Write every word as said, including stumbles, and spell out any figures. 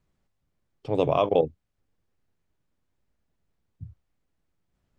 정답 악어.